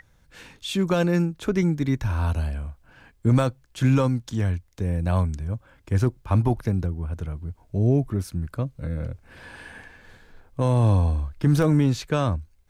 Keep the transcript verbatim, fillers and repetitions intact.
슈가는 초딩들이 다 알아요. 음악 줄넘기 할 때 나오는데요. 계속 반복된다고 하더라고요. 오, 그렇습니까? 예. 어, 김성민 씨가